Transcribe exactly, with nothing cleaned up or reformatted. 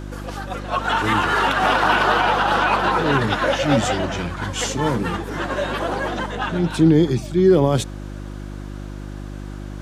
Jesus, Jack, I'm sorry. nineteen eighty-three, the last